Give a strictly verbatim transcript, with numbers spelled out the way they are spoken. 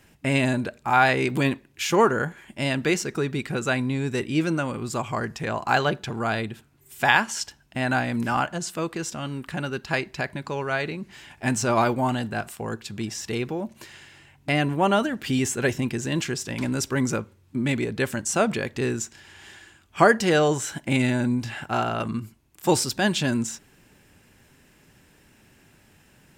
And I went shorter, and basically because I knew that even though it was a hardtail, I like to ride fast, and I am not as focused on kind of the tight technical riding. And so I wanted that fork to be stable. And one other piece that I think is interesting, and this brings up maybe a different subject, is hardtails and um, full suspensions.